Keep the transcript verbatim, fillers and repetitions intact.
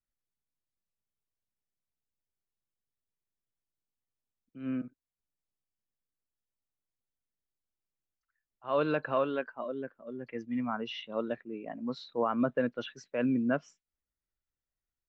امم هقول لك هقول لك هقول لك هقول لك يا زميلي، معلش هقول لك ليه. يعني بص، هو عامة التشخيص في علم النفس